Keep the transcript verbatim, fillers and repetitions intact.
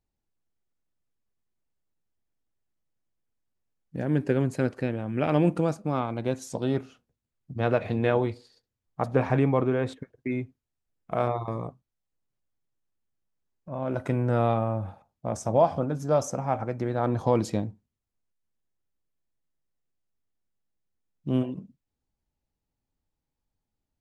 يا عم انت جاي من سنة كام يا عم؟ لا انا ممكن اسمع نجاة الصغير، ميادة الحناوي، عبد الحليم برضو العيش فيه. آه. اه لكن آه آه، صباح والناس دي، لا الصراحة الحاجات دي بعيدة عني خالص يعني. مم.